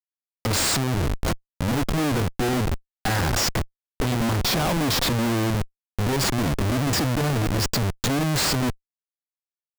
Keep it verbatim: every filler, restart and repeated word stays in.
assertive, making the big ask. And my challenge to you this week, even today, is to do something